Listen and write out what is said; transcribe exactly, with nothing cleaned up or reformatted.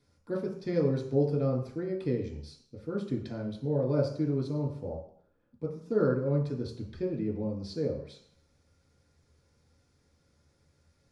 Griffith Taylor's bolted on three occasions, the first two times more or less due to his own fault, but the third owing to the stupidity of one of the sailors.